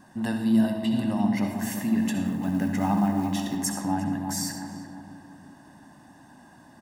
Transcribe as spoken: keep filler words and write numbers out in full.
The V I P lounge of a theater when the drama reached its climax.